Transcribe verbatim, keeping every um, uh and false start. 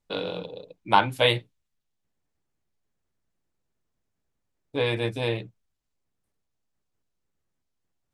呃，南非。对对对，